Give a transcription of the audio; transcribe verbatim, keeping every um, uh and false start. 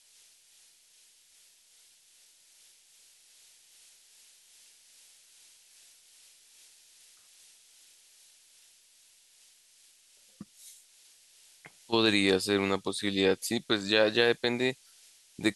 Podría ser una posibilidad, sí, pues ya, ya depende de